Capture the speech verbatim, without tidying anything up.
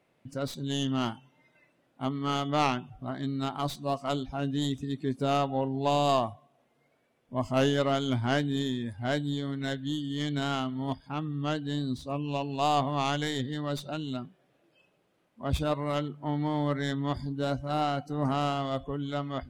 تسليما. أما بعد، فإن أصدق الحديث كتاب الله، وخير الهدي هدي نبينا محمد صلى الله عليه وسلم، وشر الأمور محدثاتها، وكل محدث